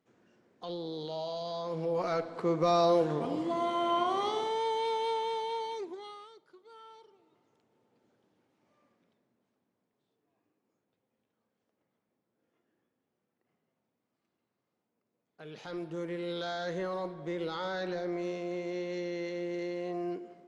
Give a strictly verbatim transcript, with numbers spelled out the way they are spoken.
الله أكبر الله أكبر. الحمد لله رب العالمين